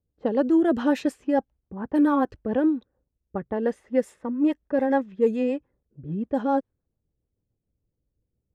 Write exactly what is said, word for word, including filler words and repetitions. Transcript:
चलदूरभाषस्य पातनात् परं पटलस्य सम्यक्करणव्यये भीतः